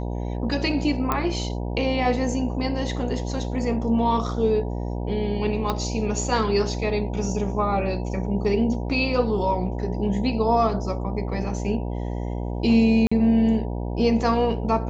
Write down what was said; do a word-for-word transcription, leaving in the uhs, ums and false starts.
O que eu tenho tido mais é, às vezes, encomendas quando as pessoas, por exemplo, morre um animal de estimação e eles querem preservar, por exemplo, um bocadinho de pelo ou um bocadinho, uns bigodes ou qualquer coisa assim. E, e então dá,